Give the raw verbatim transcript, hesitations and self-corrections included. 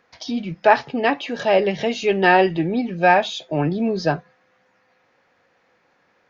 Fait partie du parc naturel régional de Mille Vaches en Limousin.